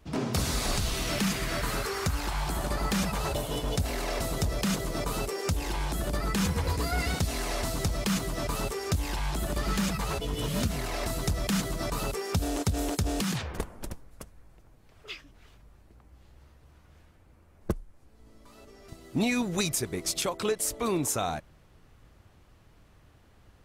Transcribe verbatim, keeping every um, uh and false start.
New Weetabix chocolate spoon size.